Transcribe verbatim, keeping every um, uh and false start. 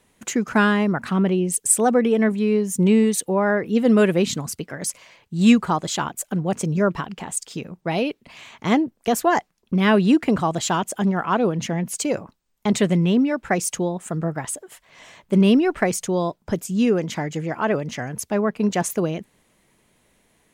true crime or comedies, celebrity interviews, news, or even motivational speakers. You call the shots on what's in your podcast queue, right? And guess what? Now you can call the shots on your auto insurance too. Enter the Name Your Price tool from Progressive. The Name Your Price tool puts you in charge of your auto insurance by working just the way it